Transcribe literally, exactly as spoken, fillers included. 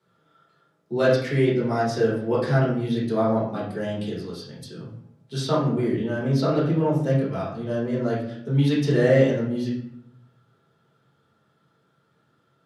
Let's create the mindset of what kind of music do I want my grandkids listening to? Just something weird, you know what I mean? Something that people don't think about, you know what I mean? Like the music today and the music